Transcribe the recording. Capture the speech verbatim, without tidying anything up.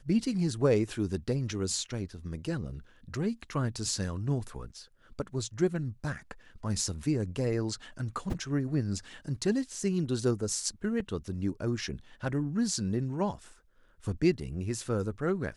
Beating his way through the dangerous Strait of Magellan, Drake tried to sail northwards, but was driven back by severe gales and contrary winds until it seemed as though the spirit of the new ocean had arisen in wrath, forbidding his further progress.